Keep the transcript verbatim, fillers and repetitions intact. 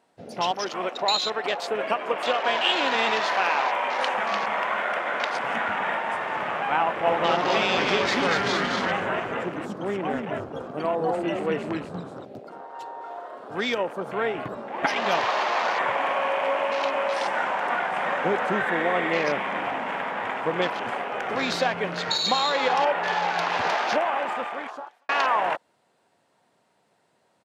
Chalmers with a crossover, gets to the cup, flips up, and Ian in is foul. Foul called on James. He's first. To the screener in all those situations. Rio for three. Bingo. Good two for one there for Memphis. Three seconds. Mario draws the three shot.